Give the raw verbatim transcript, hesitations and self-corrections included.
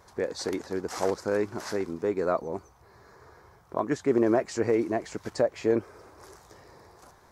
Be able to see it through the polythene. That's even bigger, that one. But I'm just giving him extra heat and extra protection.